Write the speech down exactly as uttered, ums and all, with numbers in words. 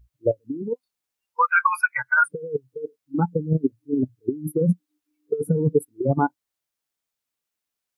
la tenemos. Otra cosa que acá se debe hacer, más que nada en las provincias, es algo que se llama